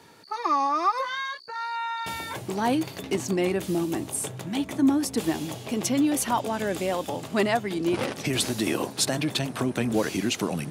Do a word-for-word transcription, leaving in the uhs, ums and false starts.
Life is made of moments. Make the most of them. Continuous hot water available whenever you need it. Here's the deal. Standard tank propane water heaters for only